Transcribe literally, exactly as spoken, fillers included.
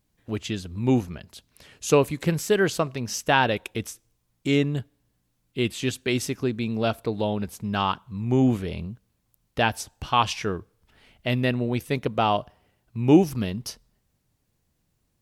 which is movement. So if you consider something static, it's in, it's just basically being left alone. It's not moving. That's posture. And then when we think about movement,